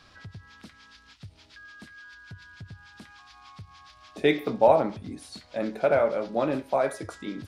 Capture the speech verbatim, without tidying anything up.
Take the bottom piece and cut out a one and five sixteenths